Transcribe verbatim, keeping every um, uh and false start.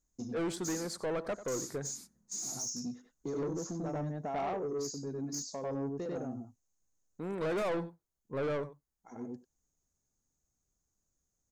Eu estudei na escola católica. Assim, eu do fundamental, eu estudei na escola luterana. Hum, legal, legal. Aí,